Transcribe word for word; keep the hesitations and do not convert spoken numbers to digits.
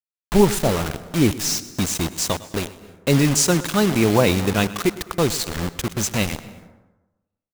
"Poor fellow, yes," he said softly, and in so kindly a way that I crept closer and took his hand.